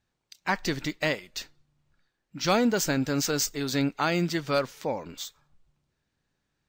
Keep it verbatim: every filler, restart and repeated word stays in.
Activity eight. Join the sentences using ing verb forms.